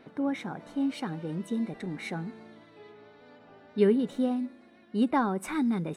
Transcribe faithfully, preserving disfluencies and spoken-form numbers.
多少天上人间的众生。有一天，一道灿烂的